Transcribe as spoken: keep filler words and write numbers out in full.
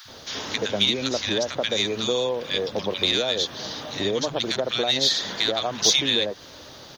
que también la ciudad está perdiendo eh, oportunidades y debemos aplicar planes que hagan posible